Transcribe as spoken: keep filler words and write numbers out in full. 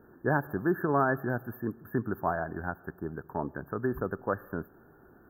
You have to visualize, you have to sim simplify, and you have to give the content. So these are the questions